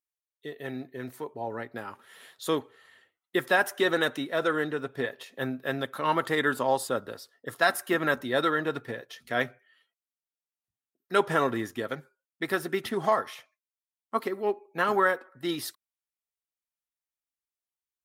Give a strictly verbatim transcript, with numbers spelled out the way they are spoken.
in, in football right now. So if that's given at the other end of the pitch, and, and the commentators all said this, if that's given at the other end of the pitch, okay, no penalty is given because it'd be too harsh. Okay, well, now we're at the